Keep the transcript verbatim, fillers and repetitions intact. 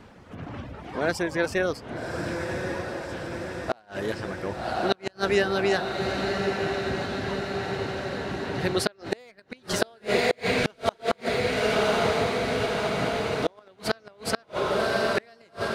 Buenas, desgraciados. Ah, ya se me acabó. Una vida, una vida, una vida. Déjenme usarlo, deja, pinche Sony. No, la voy a usar, la voy a usar.